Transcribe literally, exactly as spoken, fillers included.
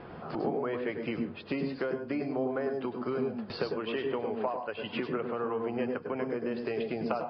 omul efectiv. Știți că din momentul când săvârșește omul fapta și circulă fără rovinetă, până când este înștiințat,